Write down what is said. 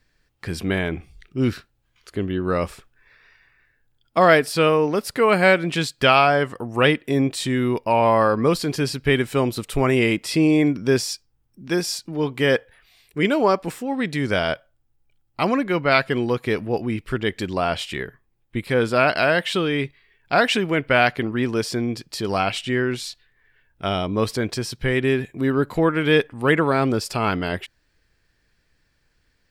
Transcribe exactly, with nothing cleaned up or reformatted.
Because, man, oof, it's going to be rough. All right, so let's go ahead and just dive right into our most anticipated films of twenty eighteen. This this will get... Well, you know what? Before we do that, I want to go back and look at what we predicted last year. Because I, I actually I actually went back and re-listened to last year's uh, most anticipated. We recorded it right around this time, actually.